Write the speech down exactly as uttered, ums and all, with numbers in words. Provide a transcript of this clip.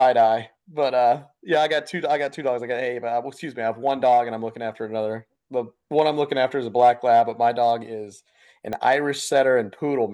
eye. But uh, yeah, I got two. I got two dogs. I got hey, well, excuse me. I have one dog, and I'm looking after another. The one I'm looking after is a black lab, but my dog is an Irish setter and poodle